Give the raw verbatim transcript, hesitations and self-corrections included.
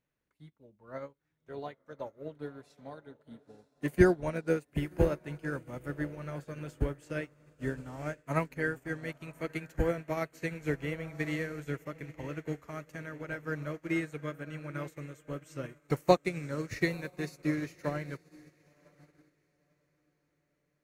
people, bro. They're like for the older, smarter people. If you're one of those people that think you're above everyone else on this website, you're not. I don't care if you're making fucking toy unboxings or gaming videos or fucking political content or whatever. Nobody is above anyone else on this website. The fucking notion that this dude is trying to